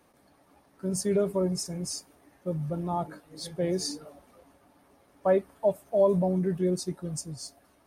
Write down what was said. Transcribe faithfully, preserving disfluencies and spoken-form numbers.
Consider, for instance, the Banach space, "pipe" of all bounded real sequences.